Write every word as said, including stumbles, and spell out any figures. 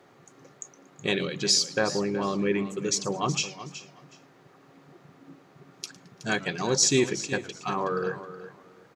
Anyway, just babbling while I'm waiting for this to launch. Okay, now let's see if it kept our